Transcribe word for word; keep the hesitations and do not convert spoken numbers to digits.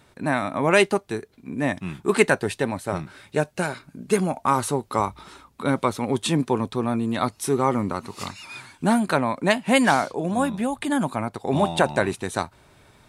ね、笑い取ってね、うん、受けたとしてもさ、うん、やったでもああそうかやっぱそのおちんぽの隣に圧痛があるんだとかなんかのね変な重い病気なのかなとか思っちゃったりしてさ、